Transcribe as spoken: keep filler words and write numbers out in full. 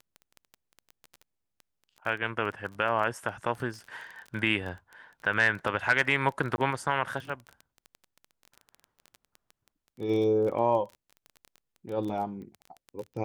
حاجة انت بتحبها وعايز تحتفظ بيها. تمام. طب الحاجة دي ممكن تكون مصنوعة من الخشب؟ اه آه، يلا يا عم.